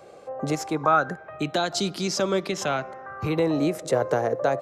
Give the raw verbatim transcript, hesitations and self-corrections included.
जिसके बाद इताची की समय के साथ हिडन लीफ जाता है ताकि